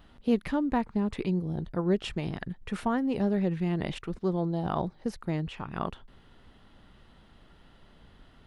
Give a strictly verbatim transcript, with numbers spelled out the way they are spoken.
He had come back now to England, a rich man, to find the other had vanished with little Nell, his grandchild.